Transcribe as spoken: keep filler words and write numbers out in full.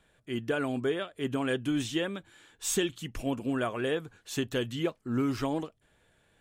et d'Alembert, et dans la deuxième, celles qui prendront la relève, c'est-à-dire le gendre.